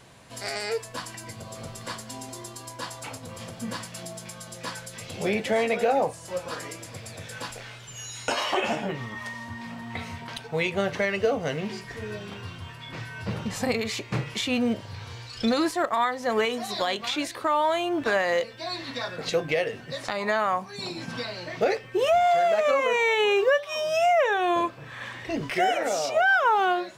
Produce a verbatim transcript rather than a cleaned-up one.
Where are you trying to go? Where are you gonna try to go, honey? It's like she, she moves her arms and legs like she's crawling, but she'll get it. I know. Look. Yay! Turn back over. Look at you. Good girl. Good job.